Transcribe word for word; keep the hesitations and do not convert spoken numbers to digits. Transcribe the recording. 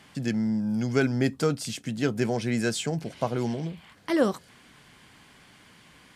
Des nouvelles méthodes, si je puis dire, d'évangélisation pour parler au monde? Alors,